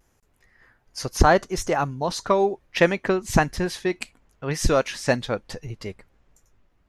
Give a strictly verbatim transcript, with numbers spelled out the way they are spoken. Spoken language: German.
Zurzeit ist er am Moscow Chemical Scientific Research Center tätig.